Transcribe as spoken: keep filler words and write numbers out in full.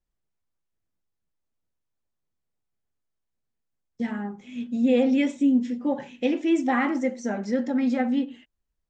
Já. E ele, assim, ficou. Ele fez vários episódios. Eu também já vi.